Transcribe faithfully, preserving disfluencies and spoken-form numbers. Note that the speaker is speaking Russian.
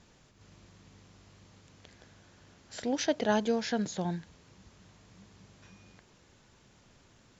слушать радио шансон